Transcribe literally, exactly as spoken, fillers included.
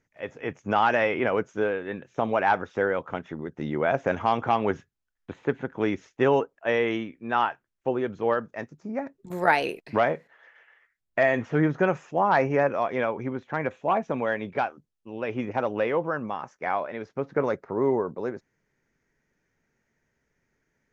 it's it's not a, you know, it's a somewhat adversarial country with the U S, and Hong Kong was specifically still a not fully absorbed entity yet. Right. Right. And so he was going to fly. He had, uh, you know, he was trying to fly somewhere, and he got, lay, he had a layover in Moscow, and he was supposed to go to like Peru or believe it.